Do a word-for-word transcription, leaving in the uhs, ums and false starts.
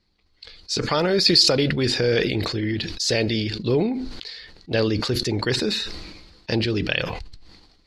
Sopranos who studied with her include Sandy Leung, Natalie Clifton Griffith, and Julie Bale.